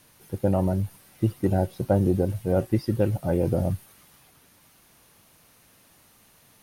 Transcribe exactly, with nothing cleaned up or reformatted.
fenomen, tihti läheb see bändidel või artistidel aia taha.